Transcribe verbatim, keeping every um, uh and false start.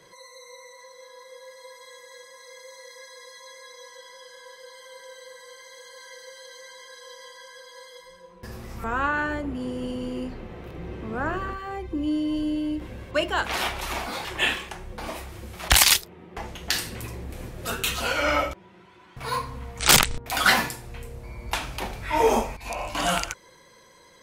Rodney, Rodney, wake up.